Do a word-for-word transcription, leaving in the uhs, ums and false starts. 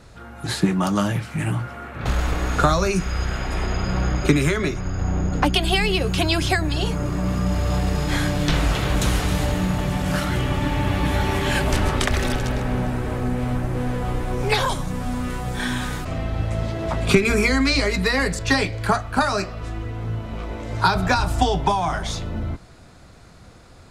You saved my life, you know. Carly, can you hear me? I can hear you. Can you hear me? No! Can you hear me? Are you there? It's Jake. Car- Carly, I've got full bars.